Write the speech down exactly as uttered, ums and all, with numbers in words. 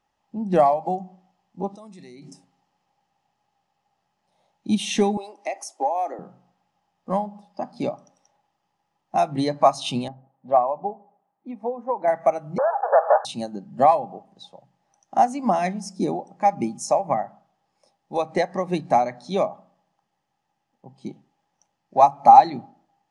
em Drawable, botão direito, e Show in Explorer. Pronto, tá aqui, ó. Abri a pastinha Drawable e vou jogar para dentro da pastinha Drawable, pessoal, as imagens que eu acabei de salvar. Vou até aproveitar aqui, ó, o que? O atalho